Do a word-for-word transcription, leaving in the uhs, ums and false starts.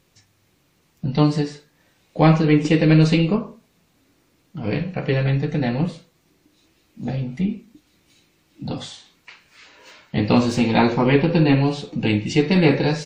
Entonces, ¿cuánto es veintisiete menos cinco? A ver, rápidamente tenemos veintidós. Entonces, en el alfabeto tenemos veintisiete letras